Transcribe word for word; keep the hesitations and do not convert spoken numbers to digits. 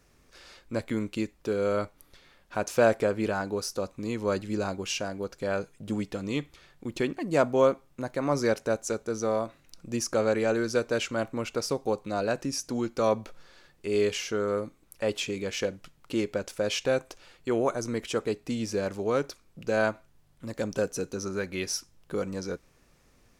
Nekünk itt hát fel kell virágoztatni, vagy világosságot kell gyújtani. Úgyhogy nagyjából nekem azért tetszett ez a Discovery előzetes, mert most a szokottnál letisztultabb, és ö, egységesebb képet festett. Jó, ez még csak egy teaser volt, de nekem tetszett ez az egész környezet.